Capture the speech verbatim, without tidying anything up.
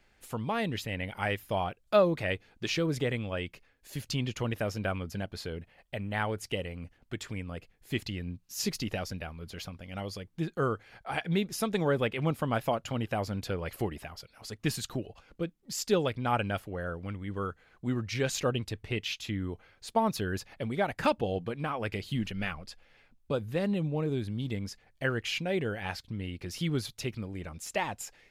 from my understanding, I thought, oh, okay, the show is getting like fifteen to twenty thousand downloads an episode, and now it's getting between like fifty and sixty thousand downloads or something. And I was like, this, or I, maybe something where like it went from I thought twenty thousand to like forty thousand. I was like, this is cool, but still like not enough. Where when we were we were just starting to pitch to sponsors, and we got a couple, but not like a huge amount. But then in one of those meetings, Eric Schneider asked me, because he was taking the lead on stats,